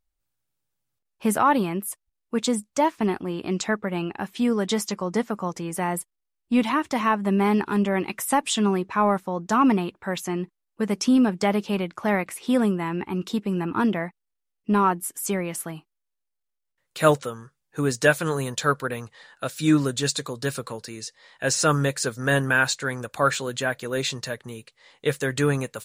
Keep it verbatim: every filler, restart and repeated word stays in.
His audience, which is definitely interpreting a few logistical difficulties as, you'd have to have the men under an exceptionally powerful dominate person with a team of dedicated clerics healing them and keeping them under, nods seriously. Keltham, who is definitely interpreting a few logistical difficulties as some mix of men mastering the partial ejaculation technique if they're doing it the